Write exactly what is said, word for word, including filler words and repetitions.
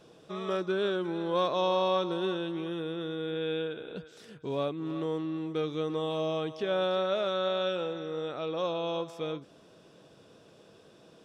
وآله وامنن بغناك على